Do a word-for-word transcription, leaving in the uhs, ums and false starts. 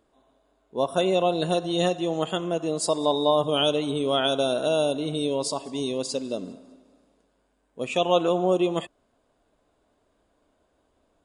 وخير الهدي هدي محمد صلى الله عليه وعلى آله وصحبه وسلم، وشر الأمور محدثاتها